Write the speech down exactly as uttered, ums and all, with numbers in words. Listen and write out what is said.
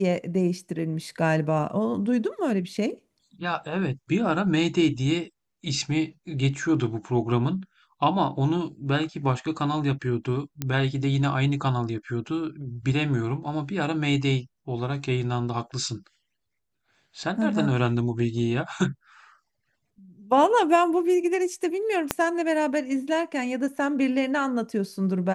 diye değiştirilmiş galiba. O, duydun mu öyle bir şey? Ya evet, bir ara M D diye ismi geçiyordu bu programın. Ama onu belki başka kanal yapıyordu. Belki de yine aynı kanal yapıyordu. Bilemiyorum ama bir ara M D olarak yayınlandı, haklısın. Sen Hı nereden hı. öğrendin bu bilgiyi ya? Valla ben bu bilgileri işte bilmiyorum. Senle beraber izlerken ya da sen birilerine anlatıyorsundur